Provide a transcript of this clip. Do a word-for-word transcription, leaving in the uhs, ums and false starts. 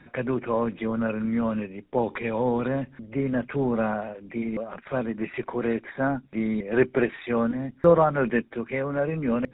accaduto oggi una riunione di poche ore di natura di affari di sicurezza, di repressione. Loro hanno detto che è una riunione